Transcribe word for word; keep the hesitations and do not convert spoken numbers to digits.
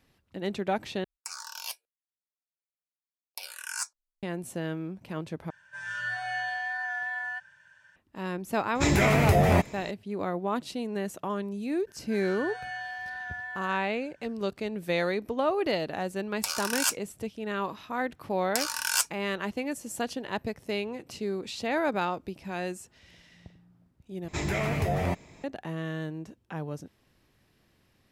an introduction. Handsome counterpart. Um, so I want to say about the fact that if you are watching this on YouTube, I am looking very bloated, as in my stomach is sticking out hardcore. And I think this is such an epic thing to share about because, you know, and I wasn't.